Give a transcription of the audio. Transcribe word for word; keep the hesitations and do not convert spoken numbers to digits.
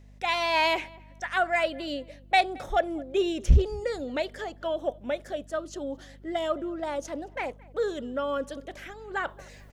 แกจะอะไรดีเป็นคนดีที่หนึ่งไม่เคยโกหกไม่เคยเจ้าชู้แล้วดูแลฉันตั้งแต่ตื่นนอนจนกระทั่งหลับ